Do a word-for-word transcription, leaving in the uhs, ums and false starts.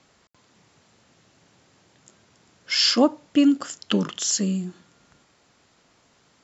шоппинг в турции